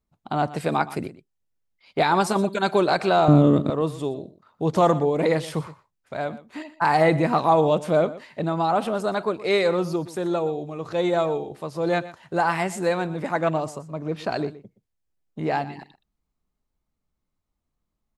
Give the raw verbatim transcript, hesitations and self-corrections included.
انا اتفق معاك في دي. يعني مثلا ممكن اكل اكله رز و- وطرب وريش و- فاهم، عادي هعوض، فاهم. انما ما اعرفش مثلا اكل ايه رز وبسله وملوخيه وفاصوليا، لا احس دايما ان في حاجه ناقصه، ما اكذبش عليك يعني.